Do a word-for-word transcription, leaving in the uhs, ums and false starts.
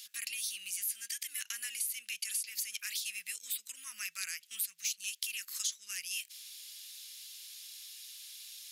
Бірлегі медицинады тіме анализсен бетер слевсен архивебе узу курмамай барад. Унсыр бушне керек хышхулари